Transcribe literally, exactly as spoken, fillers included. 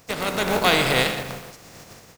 यहाँ तक वो आई है